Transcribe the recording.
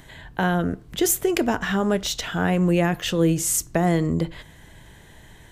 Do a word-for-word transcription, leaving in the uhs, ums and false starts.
Um, just think about how much time we actually spend